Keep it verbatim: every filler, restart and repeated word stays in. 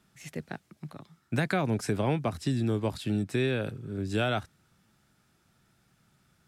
n'existait pas encore. D'accord, donc c'est vraiment parti d'une opportunité euh, via l'art.